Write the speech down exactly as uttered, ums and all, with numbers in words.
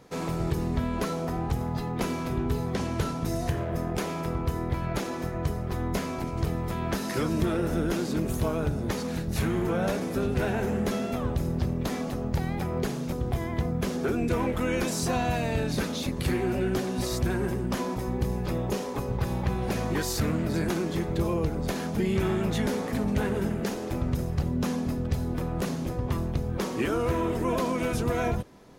Come mothers and fathers throughout the land, and don't criticize what you can't understand. Your sons and your daughters beyond your command. Your old road is wrapped